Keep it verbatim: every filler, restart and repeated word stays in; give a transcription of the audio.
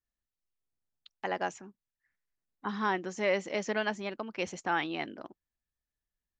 a la casa. Ajá, entonces eso era una señal como que se estaban yendo.